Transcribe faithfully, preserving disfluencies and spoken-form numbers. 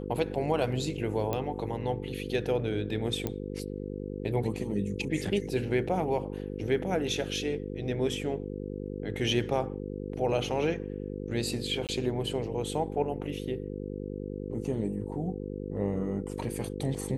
En fait, pour moi, la musique, je le vois vraiment comme un amplificateur de d'émotions. Et donc, Ok, mais du coup, Cupid tu... Read, je vais pas avoir, je vais pas aller chercher une émotion euh, que j'ai pas pour la changer. Je vais essayer de chercher l'émotion que je ressens pour l'amplifier. Ok, mais du coup, euh, tu préfères ton fond